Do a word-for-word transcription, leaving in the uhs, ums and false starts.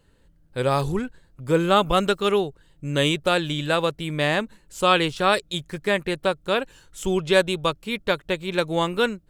राहुल! गल्लां बंद करो, नेईं तां लीलावती मैम साढ़े शा इक घैंटे तक्कर सूरजै दी बक्खी टकटकी लगोआङन।